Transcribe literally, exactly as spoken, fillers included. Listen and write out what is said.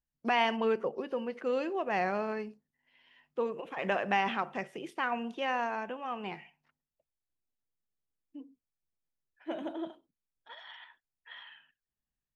Ba mươi tuổi tôi mới cưới quá bà ơi. Tôi cũng phải đợi bà học thạc sĩ xong chứ, đúng không nè?